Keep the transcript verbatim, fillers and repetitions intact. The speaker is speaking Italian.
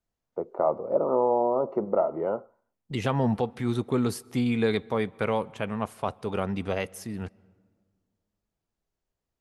Peccato. Erano anche bravi, eh? Diciamo un po' più su quello stile che poi però, cioè, non ha fatto grandi pezzi.